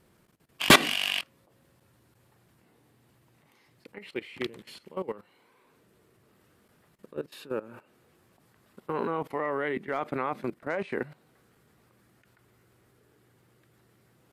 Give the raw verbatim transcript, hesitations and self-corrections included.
It's actually shooting slower. Let's, uh, I don't know if we're already dropping off in pressure.